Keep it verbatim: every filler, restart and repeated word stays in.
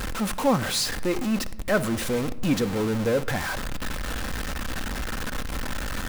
Of course, they eat everything eatable in their path.